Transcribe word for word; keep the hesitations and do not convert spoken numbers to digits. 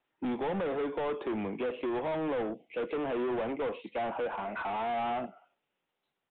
如果未去過屯門嘅兆康路，就真係要揾個時間去行下啊！